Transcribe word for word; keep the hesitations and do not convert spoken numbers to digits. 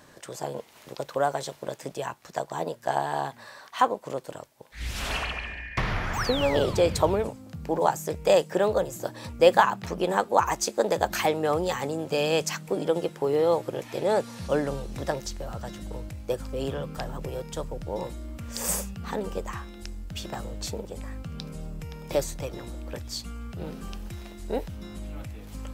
조상 누가 돌아가셨구나 드디어 아프다고 하니까 하고 그러더라고. 분명히 이제 점을 보러 왔을 때 그런 건 있어. 내가 아프긴 하고 아직은 내가 갈 명이 아닌데 자꾸 이런 게 보여요. 그럴 때는 얼른 무당집에 와가지고 내가 왜 이럴까요 하고 여쭤보고 하는 게 나아. 비방을 치는 게 나아. 대수대명은 그렇지. 응? 응?